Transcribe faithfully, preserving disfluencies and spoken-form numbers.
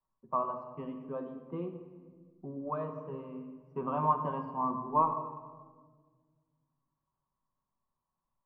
par la spiritualité. Ouais, c'est c'est vraiment intéressant à voir.